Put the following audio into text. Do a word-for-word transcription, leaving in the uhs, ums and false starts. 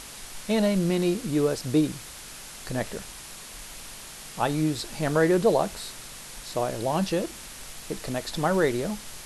and a mini U S B connector. I use Ham Radio Deluxe, so I launch it, it connects to my radio,